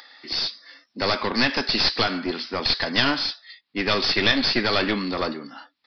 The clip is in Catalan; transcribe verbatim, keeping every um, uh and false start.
de la corneta xisclant dins dels canyars i del silenci de la llum de la lluna.